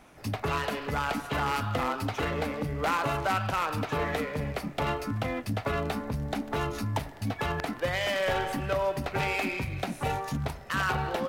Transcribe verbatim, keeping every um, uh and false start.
And in Rasta country, Rasta country, there's no place I